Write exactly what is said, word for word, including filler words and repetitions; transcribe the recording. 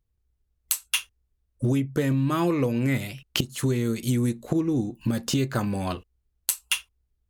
Wi pem ma olunge kicweyo i wi kulu ma tye ka mol.